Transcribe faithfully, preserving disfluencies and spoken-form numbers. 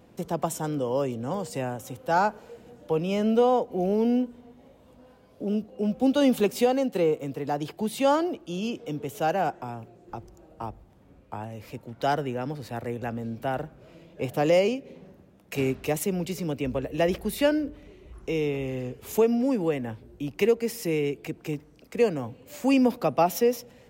se está pasando hoy, ¿no? O sea, se está poniendo un, un, un punto de inflexión entre, entre la discusión y empezar a, a, a, a ejecutar, digamos, o sea, a reglamentar esta ley que, que hace muchísimo tiempo. La, la discusión eh, fue muy buena y creo que se... Que, que, creo no, fuimos capaces